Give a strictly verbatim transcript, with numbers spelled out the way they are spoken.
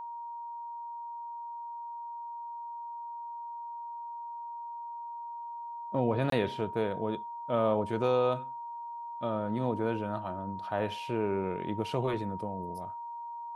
嗯，我现在也是，对，我，呃，我觉得，呃，因为我觉得人好像还是一个社会性的动物吧，